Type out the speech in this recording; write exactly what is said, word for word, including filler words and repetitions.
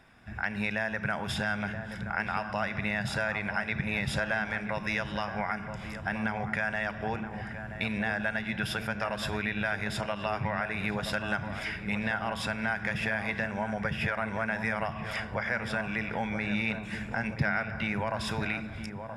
عن هلال بن أسامة عن عطاء بن يسار عن ابن سلام رضي الله عنه أنه كان يقول: إنا لنجد صفة رسول الله صلى الله عليه وسلم: إنا أرسلناك شاهدا ومبشرا ونذيرا وحرزا للأميين، أنت عبدي ورسولي.